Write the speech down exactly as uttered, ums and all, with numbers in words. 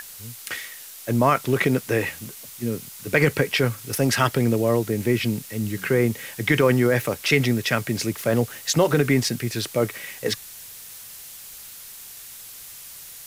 And Mark, looking at the, you know, the bigger picture, the things happening in the world, the invasion in Ukraine, a good on UEFA changing the Champions League final. It's not going to be in Saint Petersburg. It's